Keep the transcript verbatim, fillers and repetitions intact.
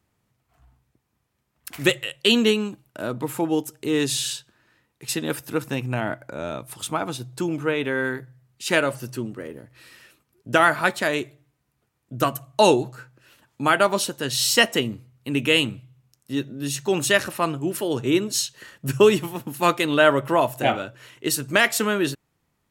Eén ding uh, bijvoorbeeld is... Ik zit nu even terug te denken naar... Uh, volgens mij was het Tomb Raider... Shadow of the Tomb Raider. Daar had jij dat ook. Maar daar was het een setting in de game. Je, dus je kon zeggen van... Hoeveel hints wil je van fucking Lara Croft ja. hebben? Is het maximum? Is het